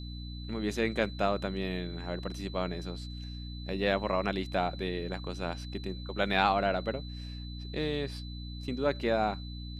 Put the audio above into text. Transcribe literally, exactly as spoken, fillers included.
Me hubiese encantado también haber participado en esos. Eh, Ya he borrado una lista de las cosas que tengo planeada ahora, ¿verdad? Pero es, sin duda queda